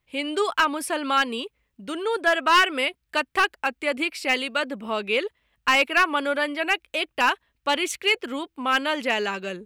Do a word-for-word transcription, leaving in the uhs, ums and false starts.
हिन्दू आ मुसलमानी दुनू दरबारमे कत्थक अत्यधिक शैलीबद्ध भऽ गेल आ एकरा मनोरञ्जनक एकटा परिष्कृत रूप मानल जाय लागल।